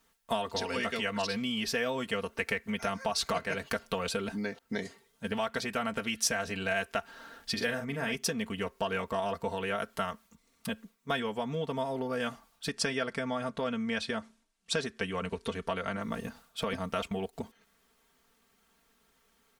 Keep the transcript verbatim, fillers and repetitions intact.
alkoholin takia. Mä olin niin, se ei oikeuta tekemään mitään paskaa kellekään toiselle. niin, niin. Eli vaikka siitä on näitä vitsejä silleen, että siis enää minä itse niin kuin juo paljonkaan alkoholia, että, että mä juon vaan muutama oluen ja sitten sen jälkeen mä oon ihan toinen mies ja se sitten juo niin kuin tosi paljon enemmän ja se on ihan täys mulkku.